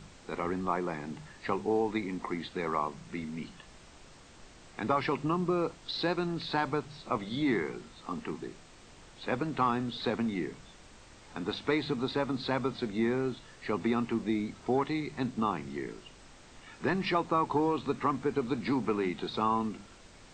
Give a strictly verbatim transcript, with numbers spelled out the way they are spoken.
that are in thy land, shall all the increase thereof be meat. And thou shalt number seven Sabbaths of years unto thee, seven times seven years. And the space of the seven Sabbaths of years shall be unto thee forty and nine years. Then shalt thou cause the trumpet of the Jubilee to sound,